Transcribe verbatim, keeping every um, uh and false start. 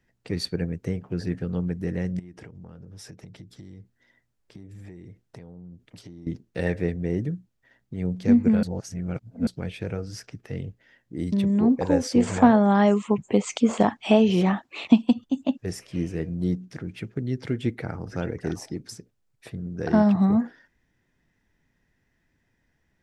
que eu experimentei, inclusive o nome dele é Nitro, mano. Você tem que, que, que ver. Tem um que é vermelho e um que é Uhum. branco, assim, os mais cheirosos que tem. E, tipo, ele Nunca é ouvi surreal. falar, eu vou pesquisar. É já. Pesquisa, é nitro, tipo nitro de carro, sabe? Aqueles que, enfim, daí, tipo, Aham.